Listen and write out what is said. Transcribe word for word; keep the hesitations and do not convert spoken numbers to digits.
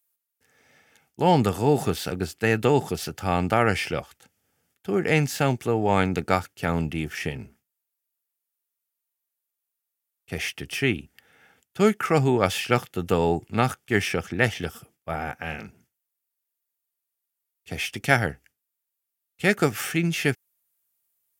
Lán de róchas agus déadóchas atá an dara sleacht, tuair ein sampla amháin de gach ceann díobh sin. Ceiste trí. Tuair crothú as sleachta dó nach ggirseach leithleach ba an. Ceiste ceathair. Cé go fhríonse